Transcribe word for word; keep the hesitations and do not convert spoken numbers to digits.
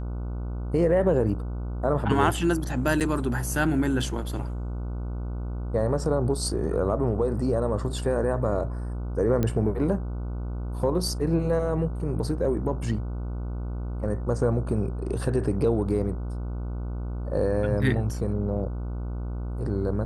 هي لعبه غريبه، انا ما انا ما اعرفش الناس حبيتهاش. بتحبها ليه برضو، بحسها ممله شويه بصراحه. يعني مثلا بص، العاب الموبايل دي انا ما شفتش فيها لعبه تقريبا مش ممله خالص، الا ممكن بسيط قوي بابجي. كانت مثلا ممكن خدت الجو جامد. آه زهقت. ممكن ال-